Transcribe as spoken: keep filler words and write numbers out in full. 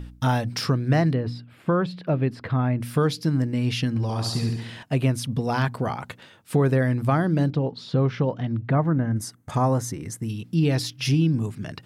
a tremendous first of its kind, first in the nation lawsuit against BlackRock for their environmental, social, and governance policies, the E S G movement.